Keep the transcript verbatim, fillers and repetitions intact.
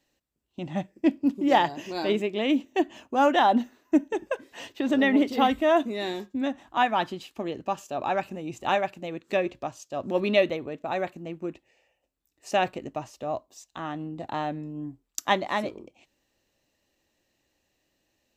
You know, yeah, yeah well. basically. Well done. She was a known hitchhiker. Yeah. I imagine she's probably at the bus stop. I reckon they used to, I reckon they would go to bus stop. Well, we know they would, but I reckon they would circuit the bus stops and um and and so, it,